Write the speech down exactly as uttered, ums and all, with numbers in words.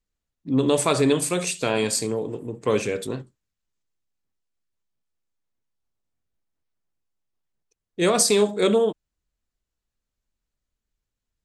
Não não fazer nenhum Frankenstein, assim, no, no, no projeto, né? Eu, assim, eu, eu não.